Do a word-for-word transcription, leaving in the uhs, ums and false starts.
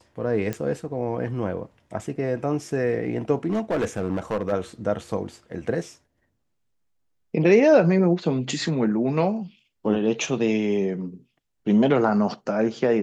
Por ahí, eso, eso como es nuevo. Así que entonces, ¿y en tu opinión cuál es el mejor Dark, Dark Souls? ¿El tres? En realidad a mí me gusta muchísimo el uno por el hecho de, primero, la nostalgia y